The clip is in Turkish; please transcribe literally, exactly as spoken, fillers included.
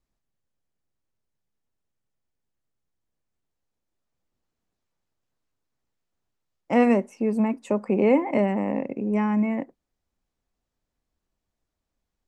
Evet, yüzmek çok iyi. Ee, yani